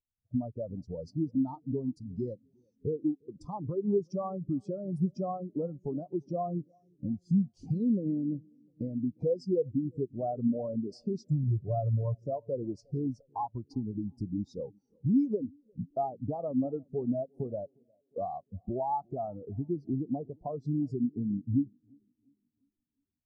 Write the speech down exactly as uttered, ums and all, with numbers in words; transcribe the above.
Mike Evans was. He was not going to get it. Tom Brady was jawing, Bruce Arians was jawing, Leonard Fournette was jawing, and he came in, and because he had beef with Lattimore and this history with Lattimore, felt that it was his opportunity to do so. We even uh, got on Leonard Fournette for that uh, block on, I think it was, was it Micah Parsons in, in week